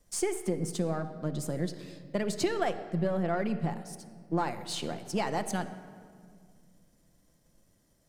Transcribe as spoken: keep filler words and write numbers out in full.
insistence to our legislators that it was too late. The bill had already passed. Liars, she writes. Yeah, that's not